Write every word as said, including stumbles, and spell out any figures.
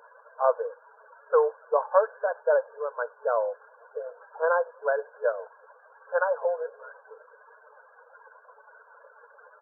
of it. So the hard stuff that I do on myself is, can I just let it go? Can I hold it loosely?